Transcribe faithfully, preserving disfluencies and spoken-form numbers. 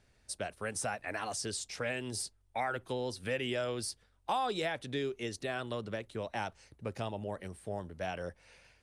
Sped for Insight, analysis, trends, articles, videos. All you have to do is download the BetQL app to become a more informed bettor.